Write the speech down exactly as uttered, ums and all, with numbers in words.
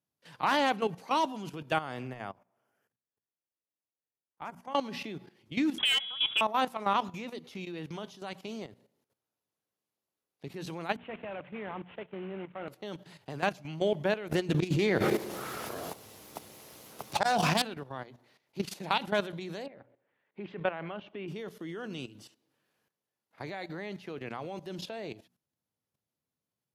I have no problems with dying now. I promise you, you've my life, and I'll give it to you as much as I can. Because when I check out of here, I'm checking in in front of him, and that's more better than to be here. Paul had it right. He said, I'd rather be there. He said, but I must be here for your needs. I got grandchildren. I want them saved.